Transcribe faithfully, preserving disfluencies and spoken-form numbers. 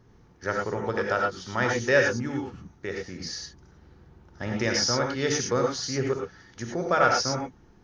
Já foram coletados mais de dez mil perfis. A intenção é que este banco sirva de comparação